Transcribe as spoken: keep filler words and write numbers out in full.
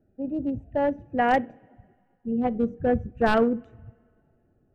We discussed flood, we have discussed drought,